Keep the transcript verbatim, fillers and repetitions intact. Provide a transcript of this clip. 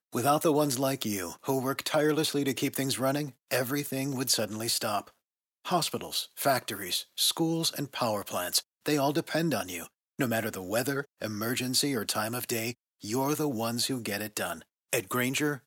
Without the ones like you, who work tirelessly to keep things running, everything would suddenly stop. Hospitals, factories, schools, and power plants, they all depend on you. No matter the weather, emergency, or time of day, you're the ones who get it done. At Grainger,